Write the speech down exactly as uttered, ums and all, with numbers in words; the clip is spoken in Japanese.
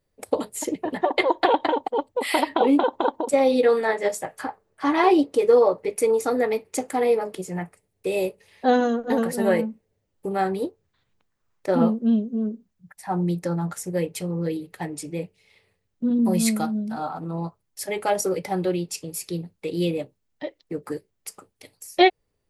かもしれない。めっちゃいろんな味をした。か、辛いけど、別にそんなめっちゃ辛いわけじゃなくて、うんなんかすごい、うんうん。旨味とうんうんうん。酸味となんかすごいちょうどいい感じで、美味しうんうかっんうん。た。あの、それからすごいタンドリーチキン好きになって、家でもえ、よく作ってます。